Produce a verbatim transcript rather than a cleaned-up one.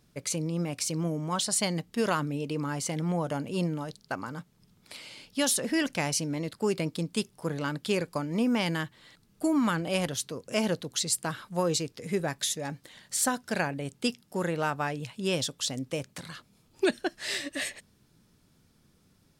nimeksi muun muassa sen pyramidimaisen muodon innoittamana. Jos hylkäisimme nyt kuitenkin Tikkurilan kirkon nimenä, kumman ehdostu, ehdotuksista voisit hyväksyä? Sacra de Tikkurila vai Jeesuksen tetra?